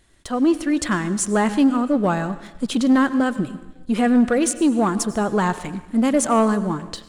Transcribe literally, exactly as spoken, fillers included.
Told me three times, laughing all the while, that you did not love me. You have embraced me once without laughing, and that is all I want.